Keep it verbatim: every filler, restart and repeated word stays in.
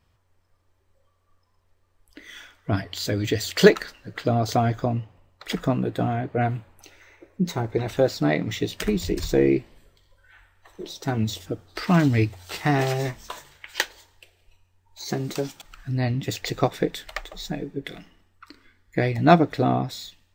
Right, so we just click the class icon, click on the diagram, and type in our first name, which is P C C, which stands for Primary Care Centre, and then just click off it to say we're done. Again, another class,